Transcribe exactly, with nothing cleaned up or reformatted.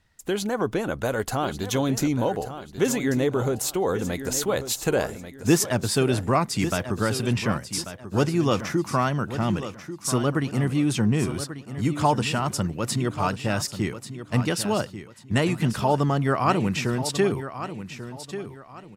There's never been a better time to join T-Mobile. Visit your neighborhood store to make the switch today. This episode is brought to you by Progressive Insurance. Whether you love true crime or comedy, celebrity interviews or news, you call the shots on what's in your podcast queue. And guess what? Now you can call them on your auto insurance too.